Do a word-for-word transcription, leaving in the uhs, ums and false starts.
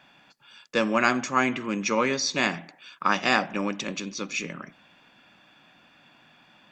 then when I'm trying to enjoy a snack, I have no intentions of sharing.